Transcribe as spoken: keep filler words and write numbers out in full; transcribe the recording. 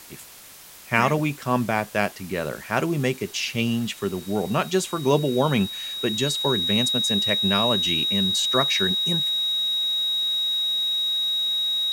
How do we combat that together? How do we make a change for the world? Not just for global warming, but just for advancements in technology and structure and infrastructure.